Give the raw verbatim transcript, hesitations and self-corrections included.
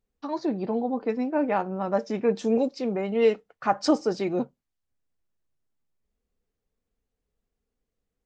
탕수육 이런 거밖에 생각이 안 나. 나 지금 중국집 메뉴에 갇혔어, 지금.